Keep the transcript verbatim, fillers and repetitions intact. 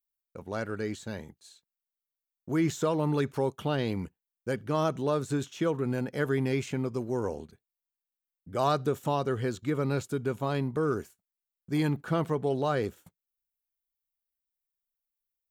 of Latter-day Saints. We solemnly proclaim that God loves His children in every nation of the world. God the Father has given us the divine birth, the incomparable life,